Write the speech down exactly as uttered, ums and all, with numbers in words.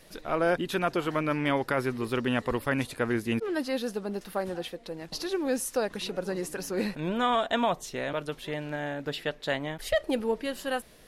Ale liczę na to, że będę miał okazję do zrobienia paru fajnych, ciekawych zdjęć. Mam nadzieję, że zdobędę tu fajne doświadczenie. Szczerze mówiąc, to jakoś się bardzo nie stresuje. No, emocje, bardzo przyjemne doświadczenie. Świetnie było, pierwszy raz